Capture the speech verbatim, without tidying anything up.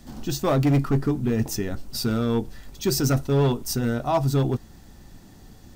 Just thought I'd give you a quick update here. So, just as I thought, uh, Arthur's Oak was